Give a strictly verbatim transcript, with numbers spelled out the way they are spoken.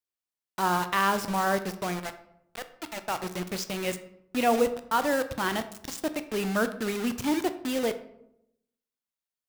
uh, as Mars is going around. The other thing I thought was interesting is, you know, with other planets, specifically Mercury, we tend to feel it